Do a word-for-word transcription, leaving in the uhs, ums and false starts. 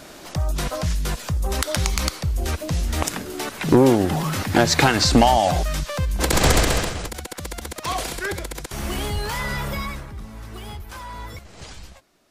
Ooh, that's kind of small.